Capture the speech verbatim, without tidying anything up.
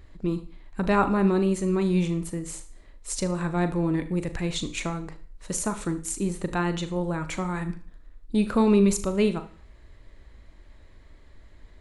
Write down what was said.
me about my monies and my usances. Still have I borne it with a patient shrug, for sufferance is the badge of all our tribe. You call me misbeliever.